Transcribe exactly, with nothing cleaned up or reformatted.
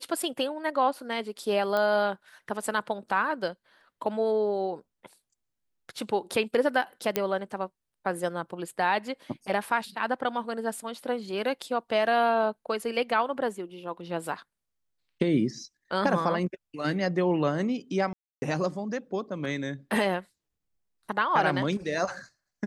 Tipo assim, tem um negócio, né, de que ela tava sendo apontada como, tipo, que a empresa da, que a Deolane tava fazendo a publicidade era fachada para uma organização estrangeira que opera coisa ilegal no Brasil de jogos de azar. Que isso? Cara, falar Aham. em Deolane, a Deolane e a mãe dela vão depor também, né? É, tá na Cara, hora, a né? mãe dela.